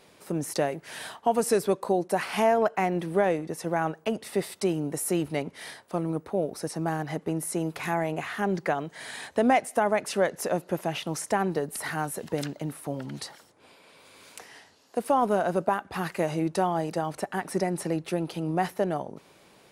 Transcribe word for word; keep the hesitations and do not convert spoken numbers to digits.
from Stowe. Officers were called to Hale End Road at around eight fifteen this evening, following reports that a man had been seen carrying a handgun. The Met's Directorate of Professional Standards has been informed. The father of a backpacker who died after accidentally drinking methanol